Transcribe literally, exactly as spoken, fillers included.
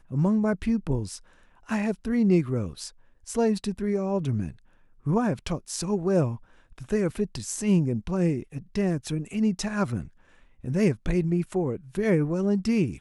Among my pupils, I have three Negroes, slaves to three aldermen, who I have taught so well that they are fit to sing and play at dance or in any tavern, and they have paid me for it very well indeed.